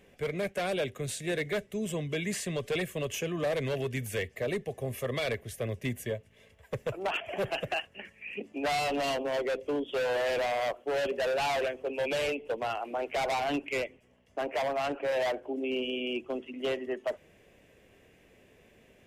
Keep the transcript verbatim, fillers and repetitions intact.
Per Natale al consigliere Gattuso un bellissimo telefono cellulare nuovo di zecca. Lei può confermare questa notizia? No, no, no, no, Gattuso era fuori dall'aula in quel momento, ma mancava anche, mancavano anche alcuni consiglieri del partito.